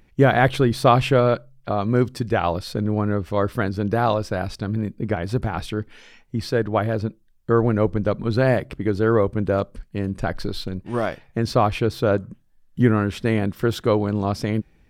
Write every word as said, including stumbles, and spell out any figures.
Yeah, actually, Sasha uh, moved to Dallas, and one of our friends in Dallas asked him, and the guy's a pastor, he said, why hasn't Erwin opened up Mosaic? Because they're opened up in Texas. And right. And Sasha said, you don't understand, Frisco and Los Angeles